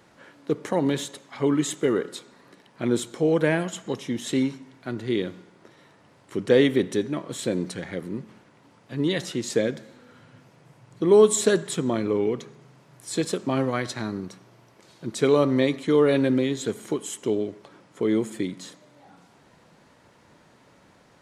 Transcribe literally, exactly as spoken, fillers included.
the promised Holy Spirit, and has poured out what you see and hear. For David did not ascend to heaven, and yet he said, "The Lord said to my Lord, sit at my right hand, until I make your enemies a footstool for your feet."